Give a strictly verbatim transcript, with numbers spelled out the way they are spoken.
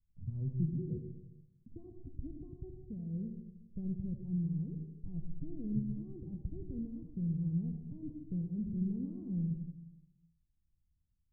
how to do it. Just pick up a tray, then put a knife, a spoon, and a paper napkin on it and stand in the line.